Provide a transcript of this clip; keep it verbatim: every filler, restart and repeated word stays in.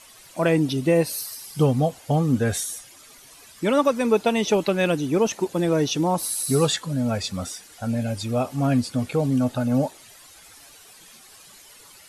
オレンジです。どうも、ポンです。世の中全部種にしよう種ラジ、よろしくお願いします。よろしくお願いします。種ラジは毎日の興味の種を